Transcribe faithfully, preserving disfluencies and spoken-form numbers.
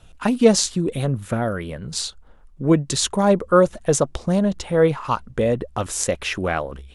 I guess you Anvarians would describe Earth as a planetary hotbed of sexuality.